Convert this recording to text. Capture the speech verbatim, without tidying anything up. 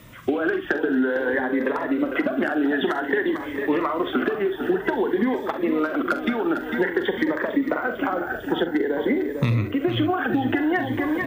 وليس يعني بالعادي مكتبا يعني جمع التالي وجمع عروس التالي والتو اليوم قاعدين نقديو نكتشف في مكاتب بعض نكتشف بإرادي كيفاش الواحد امكانيات